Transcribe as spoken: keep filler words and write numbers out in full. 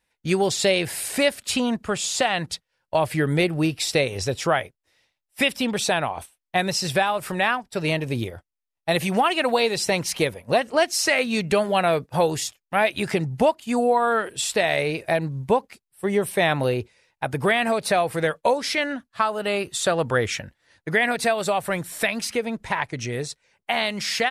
you will save fifteen percent off your midweek stays. That's right, fifteen percent off. And this is valid from now till the end of the year. And if you want to get away this Thanksgiving, let, let's say you don't want to host, right? You can book your stay and book for your family at the Grand Hotel for their Ocean Holiday Celebration. The Grand Hotel is offering Thanksgiving packages and chef